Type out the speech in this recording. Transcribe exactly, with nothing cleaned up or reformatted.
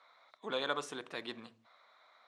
قليلة بس اللي بتعجبني.